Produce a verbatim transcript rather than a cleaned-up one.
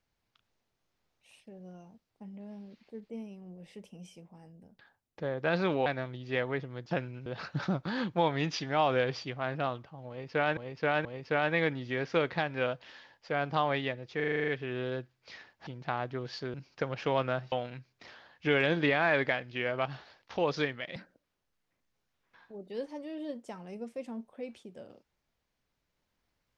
是的，反正这电影我是挺喜欢的。对，但是我也能理解为什么真的莫名其妙的喜欢上了汤唯。虽然虽然虽然那个女角色看着，虽然汤唯演的确实警察就是怎么说呢，种惹人怜爱的感觉吧，破碎美。我觉得他就是讲了一个非常 creepy 的